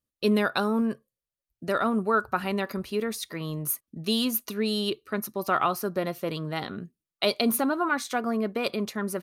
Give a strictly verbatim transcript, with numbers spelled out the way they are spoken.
in their own their own work behind their computer screens, these three principles are also benefiting them. And, and some of them are struggling a bit in terms of